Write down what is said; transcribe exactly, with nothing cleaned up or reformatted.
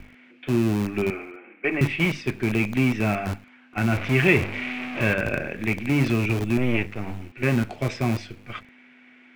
tout le bénéfice que l'Église a, en a tiré. Euh, L'Église aujourd'hui est en pleine croissance partout.